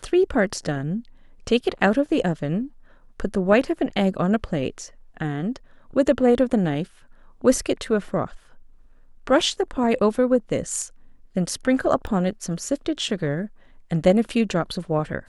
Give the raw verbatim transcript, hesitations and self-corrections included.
Three parts done, take it out of the oven, put the white of an egg on a plate, and, with the blade of the knife, whisk it to a froth. Brush the pie over with this, then sprinkle upon it some sifted sugar, and then a few drops of water.